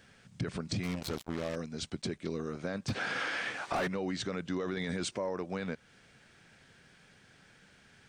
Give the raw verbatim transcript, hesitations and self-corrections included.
different teams as we are in this particular event. I know he's going to do everything in his power to win it.